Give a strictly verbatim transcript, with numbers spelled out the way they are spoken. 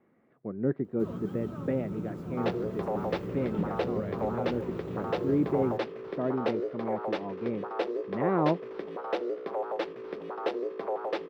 When Nurkic goes to the bench, bam, he got canceled. Bam, he got canceled. Now Nurkic has three big starting bigs coming out through all games. Now,